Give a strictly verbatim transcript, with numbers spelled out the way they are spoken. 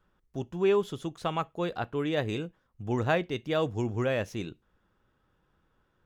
পুতুৱেও চুচুকচামাককৈ আঁতৰি আহিল বুঢ়াই তেতিয়াও ভোৰভোৰাই আছিল